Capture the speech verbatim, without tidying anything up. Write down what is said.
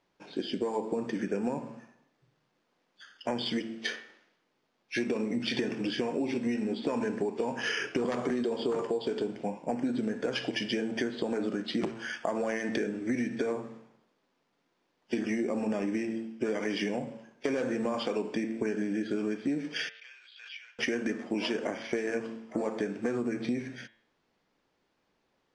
C'est super point évidemment. Ensuite, je donne une petite introduction. Aujourd'hui, il me semble important de rappeler dans ce rapport certains points. En plus de mes tâches quotidiennes, quels sont mes objectifs à moyen terme, vu l'état et lieu à mon arrivée de la région, quelle est la démarche adoptée pour réaliser ces objectifs, quels sont des projets à faire pour atteindre mes objectifs,